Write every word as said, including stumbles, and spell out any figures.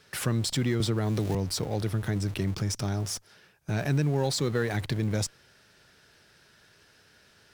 from studios around the world, so all different kinds of gameplay styles. Uh, and then we're also a very active investor